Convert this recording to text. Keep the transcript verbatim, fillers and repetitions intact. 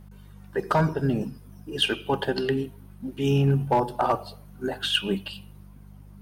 The company is reportedly being bought out next week.